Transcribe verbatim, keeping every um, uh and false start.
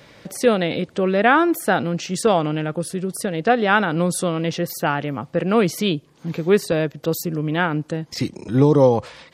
E tolleranza non ci sono nella Costituzione italiana, non sono necessarie, ma per noi sì, anche questo è piuttosto illuminante. Sì, loro